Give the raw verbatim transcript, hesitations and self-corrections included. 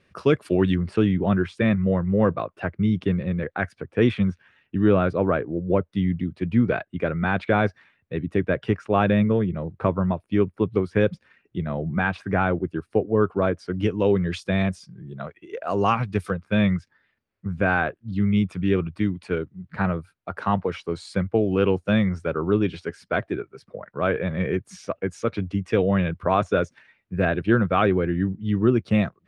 click for you until you understand more and more about technique and, and expectations. You realize, all right, well, what do you do to do that? You got to match guys. Maybe take that kick slide angle, you know, cover them upfield, flip those hips, you know, match the guy with your footwork, right? So get low in your stance, you know, a lot of different things that you need to be able to do to kind of accomplish those simple little things that are really just expected at this point, right? And it's it's such a detail-oriented process that if you're an evaluator, you you really can't